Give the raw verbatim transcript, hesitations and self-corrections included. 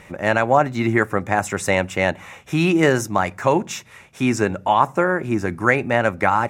And I wanted you to hear from Pastor Sam Chan. He is my coach. He's an author. He's a great man of God.